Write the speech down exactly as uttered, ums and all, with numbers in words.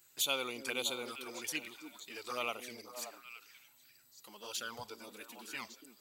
de los intereses de nuestro municipio y de toda la región de Murcia, como todos sabemos desde otra institución.